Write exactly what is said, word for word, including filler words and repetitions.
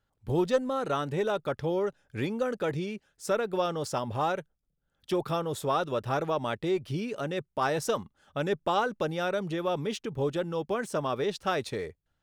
ભોજનમાં રાંધેલા કઠોળ, રીંગણ કઢી, સરગવાનો સાંભાર, ચોખાનો સ્વાદ વધારવા માટે ઘી અને પાયસમ અને પાલ પનિયારમ જેવા મિષ્ટ ભોજનનો પણ સમાવેશ થાય છે.